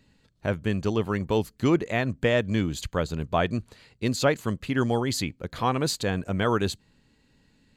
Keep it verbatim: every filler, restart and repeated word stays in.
have been delivering both good and bad news to President Biden. Insight from Peter Morici, economist and emeritus